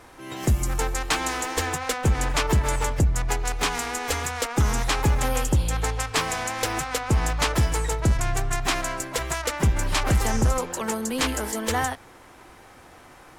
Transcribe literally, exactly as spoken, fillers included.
Con los míos en la